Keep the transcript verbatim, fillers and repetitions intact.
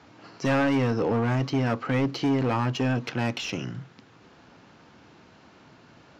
There is already a pretty large collection.